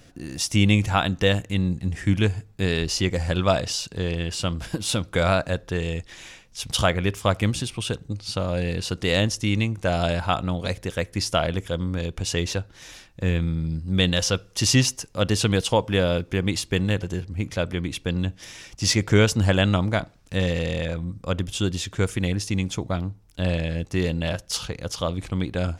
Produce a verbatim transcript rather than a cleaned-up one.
stigning har endda en, en hylde øh, cirka halvvejs, øh, som, som gør, at øh, som trækker lidt fra gennemsnitsprocenten, så, øh, så det er en stigning, der øh, har nogle rigtig, rigtig stejle, grimme øh, passager. Øhm, men altså til sidst, og det som jeg tror bliver, bliver mest spændende, eller det som helt klart bliver mest spændende, de skal køre sådan en halvanden omgang, øh, og det betyder, at de skal køre finalestigning to gange. Øh, det er treogtredive kilometer